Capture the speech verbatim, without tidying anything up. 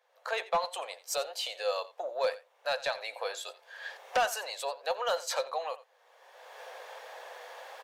可以帮助你整体的部位那降低亏损，但是你说能不能成功的